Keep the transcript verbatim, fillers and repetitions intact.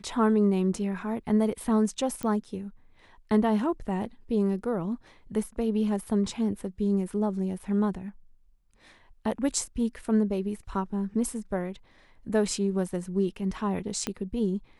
charming name, dear heart, and that it sounds just like you. And I hope that, being a girl, this baby has some chance of being as lovely as her mother." At which speak from the baby's papa, Missus Bird, though she was as weak and tired as she could be,